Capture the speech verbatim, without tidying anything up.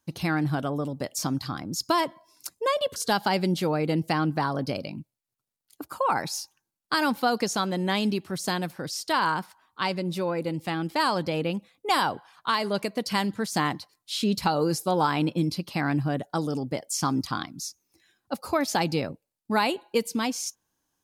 Karenhood a little bit sometimes, but ninety percent stuff I've enjoyed and found validating. Of course, I don't focus on the ninety percent of her stuff I've enjoyed and found validating. No, I look at the ten percent. She toes the line into Karenhood a little bit sometimes. Of course I do, right? It's my